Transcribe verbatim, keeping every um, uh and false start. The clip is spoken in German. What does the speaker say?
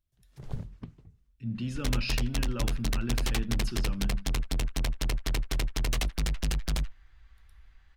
In dieser Maschine laufen alle Fäden zusammen.